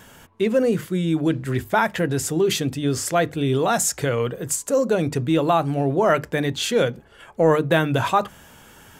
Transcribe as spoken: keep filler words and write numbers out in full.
Even if we would refactor the solution to use slightly less code, it's still going to be a lot more work than it should, or than the hot